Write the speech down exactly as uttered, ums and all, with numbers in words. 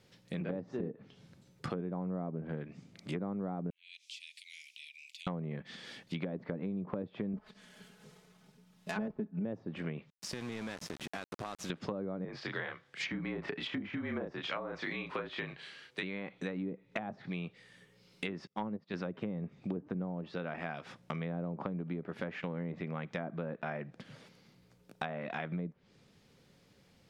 Invest it. Put it on Robinhood. Get on Robinhood. I'm telling you. If you guys got any questions, message, message me. Send me a message at the Positive Plug on Instagram. Shoot me a t- shoot, shoot me a message. I'll answer any question that you that you ask me as honest as I can with the knowledge that I have. I mean, I don't claim to be a professional or anything like that, but I, I I've made